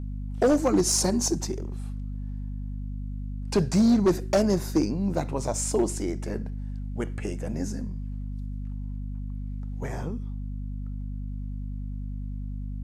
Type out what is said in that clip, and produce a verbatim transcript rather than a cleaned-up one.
overly sensitive to deal with anything that was associated with paganism. Well,